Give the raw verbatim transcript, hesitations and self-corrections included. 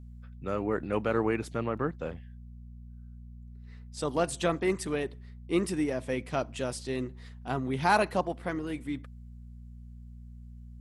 no, where, no better way to spend my birthday. So let's jump into it, into the F A Cup, Justin. Um, we had a couple Premier League v